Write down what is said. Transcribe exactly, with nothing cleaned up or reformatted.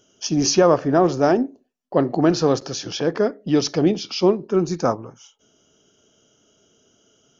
S'iniciava a finals d'any, quan comença l'estació seca i els camins són transitables.